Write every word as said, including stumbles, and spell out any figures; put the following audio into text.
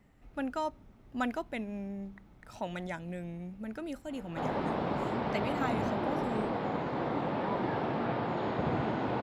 มันก็มันก็เป็นของมันอย่างหนึ่งมันก็มีข้อดีของมันอย่างหนึ่งแต่พี่ไทยเขาก็คือ